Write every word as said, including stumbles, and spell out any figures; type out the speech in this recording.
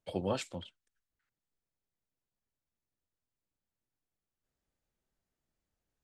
Trop bras, je pense.